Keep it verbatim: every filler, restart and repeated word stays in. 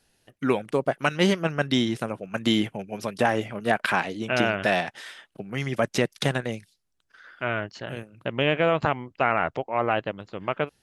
หลวมตัวไปมันไม่ใช่มันมันดีสำหรับผมมันดีผมผมสนใจผมอยากขายจอ่ริงๆแต่าผมไม่มีบัดเจ็ตแค่นั้นเองอ่าใช่เออแต่ไม่งั้นก็ต้องทำตลาดพวกออนไลน์แต่มันส่วนมากก็